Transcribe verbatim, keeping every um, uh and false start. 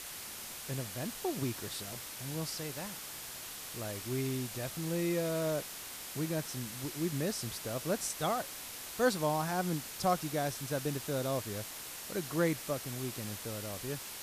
an eventful week or so. I will say that. Like, we definitely, uh, we got some, we, we missed some stuff. Let's start. First of all, I haven't talked to you guys since I've been to Philadelphia. What a great fucking weekend in Philadelphia.